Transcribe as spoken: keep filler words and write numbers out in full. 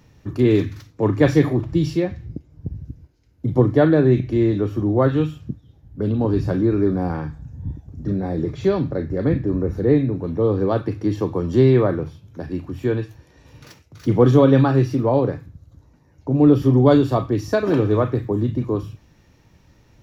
porque, porque hace justicia y porque habla de que los uruguayos venimos de salir de una, de una elección prácticamente, de un referéndum, con todos los debates que eso conlleva, los, las discusiones, y por eso vale más decirlo ahora. Cómo los uruguayos, a pesar de los debates políticos